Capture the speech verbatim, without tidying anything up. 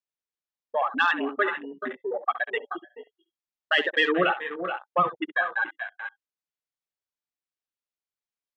ก่อนหน้านี้ก็ยังเป็นตัวปกติใครจะไปรู้ล่ะว่าคิดแบบนั้น